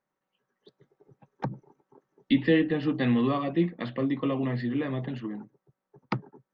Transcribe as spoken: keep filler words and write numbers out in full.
Hitz egiten zuten moduagatik aspaldiko lagunak zirela ematen zuen.